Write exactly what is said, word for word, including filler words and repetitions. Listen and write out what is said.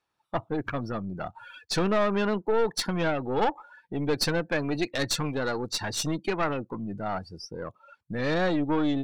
감사합니다. 전화하면은 꼭 참여하고 임백천의 백뮤직 애청자라고 자신있게 말할 겁니다 하셨어요. 네, 육오일